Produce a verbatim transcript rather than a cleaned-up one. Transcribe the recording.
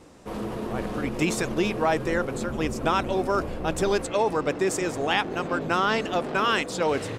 Right, a pretty decent lead right there, but certainly it's not over until it's over. But this is lap number nine of nine, so it's